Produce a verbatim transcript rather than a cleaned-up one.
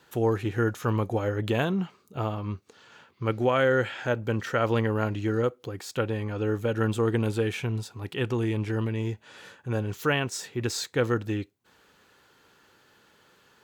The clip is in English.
before he heard from Maguire again. Um, Maguire had been traveling around Europe, like studying other veterans organizations in like Italy and Germany. And then in France, he discovered the